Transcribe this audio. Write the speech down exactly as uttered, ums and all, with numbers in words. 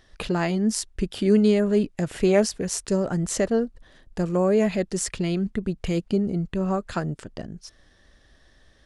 Client's pecuniary affairs were still unsettled. The lawyer had disclaimed to be taken into her confidence.